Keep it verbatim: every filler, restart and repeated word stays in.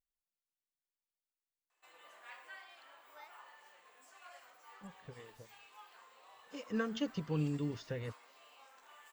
Ho capito. E non c'è tipo un'industria che